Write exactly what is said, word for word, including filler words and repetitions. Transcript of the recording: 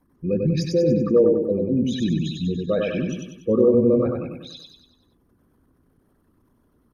La llista inclou alguns cims més baixos però emblemàtics.